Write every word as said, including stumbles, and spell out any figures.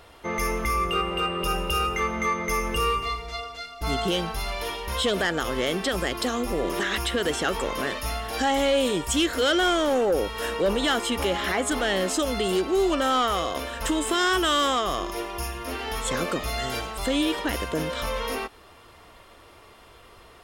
你听，圣诞老人正在招呼拉车的小狗们。嘿，集合喽！我们要去给孩子们送礼物喽！出发喽！小狗们飞快地奔跑。